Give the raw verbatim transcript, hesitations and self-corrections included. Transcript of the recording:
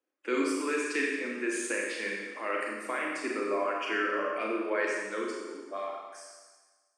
Those listed in this section are confined to the larger or otherwise notable parks.